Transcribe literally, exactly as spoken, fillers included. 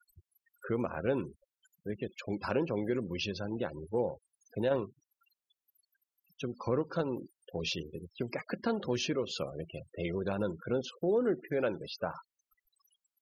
그 말은 이렇게 종, 다른 종교를 무시해서 하는 게 아니고 그냥 좀 거룩한 도시, 좀 깨끗한 도시로서 이렇게 되고자 하는 그런 소원을 표현한 것이다.